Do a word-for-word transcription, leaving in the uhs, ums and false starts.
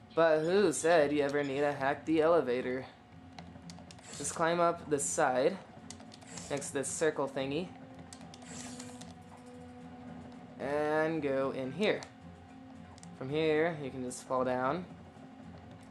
But who said you ever need to hack the elevator? Just climb up the side next to this circle thingy and go in here. From here you can just fall down